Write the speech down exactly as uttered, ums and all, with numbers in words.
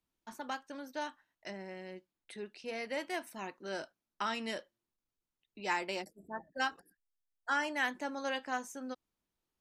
Aslında baktığımızda e, Türkiye'de de farklı aynı yerde yaşasak da aynen tam olarak aslında